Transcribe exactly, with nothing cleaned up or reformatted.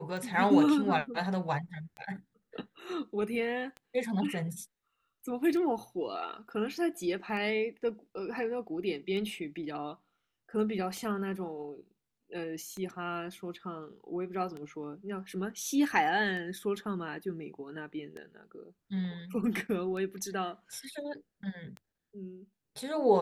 歌才让我听完了它的完整版。我天，非常的神奇。怎么会这么火啊？可能是它节拍的，呃，还有那个古典编曲比较，可能比较像那种，呃，嘻哈说唱，我也不知道怎么说，叫什么西海岸说唱嘛，就美国那边的那个嗯风格，我也不知道。其实，嗯嗯，其实我